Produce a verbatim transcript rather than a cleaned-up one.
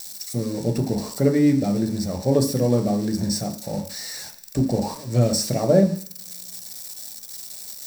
v, o tukoch krvi, bavili sme sa o cholesterole, bavili sme sa o tukoch v strave.